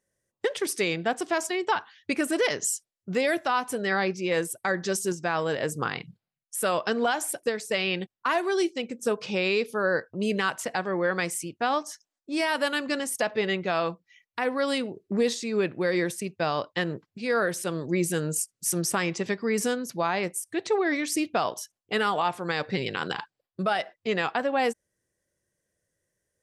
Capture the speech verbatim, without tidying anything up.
Interesting. That's a fascinating thought, because it is. Their thoughts and their ideas are just as valid as mine. So unless they're saying, I really think it's okay for me not to ever wear my seatbelt, yeah, then I'm going to step in and go, I really wish you would wear your seatbelt. And here are some reasons, some scientific reasons why it's good to wear your seatbelt. And I'll offer my opinion on that. But, you know, otherwise,